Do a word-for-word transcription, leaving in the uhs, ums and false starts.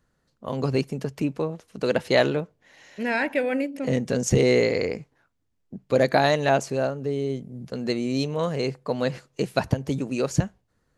hongos de distintos tipos, fotografiarlos. Ah, qué bonito. Entonces, por acá en la ciudad donde, donde vivimos es como es, es bastante lluviosa.